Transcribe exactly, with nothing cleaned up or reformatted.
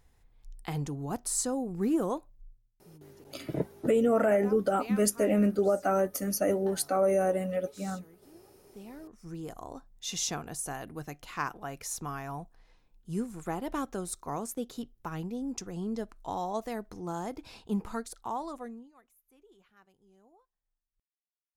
And what's so real? Behin horra helduta, beste elementu bat agertzen zaigu eztabaidaren erdian. They're real, Shoshona said with a cat-like smile. You've read about those girls they keep finding drained of all their blood in parks all over New York City, haven't you?